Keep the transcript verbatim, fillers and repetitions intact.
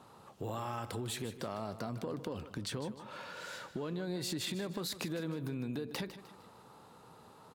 와, 더우시겠다. 땀 뻘뻘. 그쵸? 원영애 씨, 시내버스 기다리며 듣는데 택